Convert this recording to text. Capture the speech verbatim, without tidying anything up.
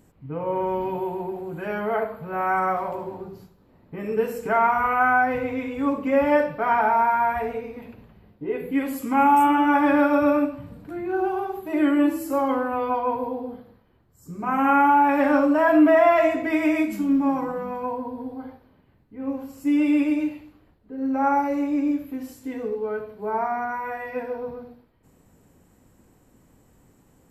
Though there are clouds in the sky, you'll get by. If you smile through your fear and sorrow, smile and maybe tomorrow you'll see the life is still worthwhile.